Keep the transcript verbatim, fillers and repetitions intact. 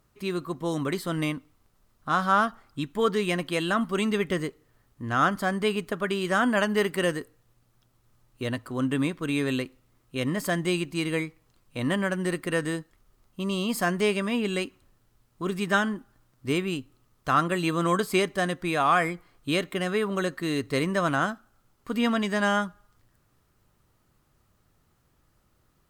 தீவுக்கு போகும்படி சொன்னேன். ஆஹா, இப்போது எனக்கு எல்லாம் புரிந்துவிட்டது. நான் சந்தேகித்தபடிதான் நடந்திருக்கிறது. எனக்கு ஒன்றுமே புரியவில்லை. என்ன சந்தேகித்தீர்கள்? என்ன நடந்திருக்கிறது? இனி சந்தேகமே இல்லை, உறுதிதான். தேவி, தாங்கள் இவனோடு சேர்த்து அனுப்பிய ஆள் ஏற்கனவே உங்களுக்கு தெரிந்தவனா, புதிய மனிதனா?